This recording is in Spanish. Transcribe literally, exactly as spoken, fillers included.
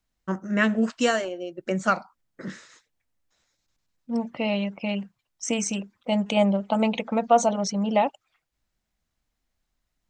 Me angustia de, de- de pensar. Ok, ok. Sí, sí, te entiendo. También creo que me pasa algo similar.